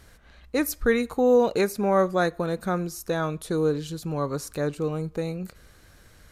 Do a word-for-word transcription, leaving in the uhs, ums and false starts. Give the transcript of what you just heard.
It's pretty cool. It's more of like when it comes down to it, it's just more of a scheduling thing.